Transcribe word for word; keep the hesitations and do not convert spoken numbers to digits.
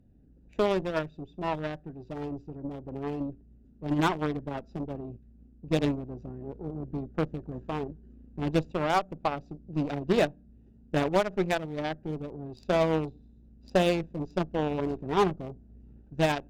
Surely there are some small reactor designs that are more benign when you're not worried about somebody getting the design. It, it would be perfectly fine. And I just throw out the possi the idea that what if we had a reactor that was so safe and simple and economical that